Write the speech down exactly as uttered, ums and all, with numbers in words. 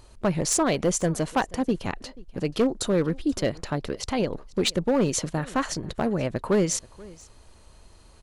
By her side there stands a fat tabby cat, with a gilt toy repeater tied to its tail, which the boys have there fastened by way of a quiz.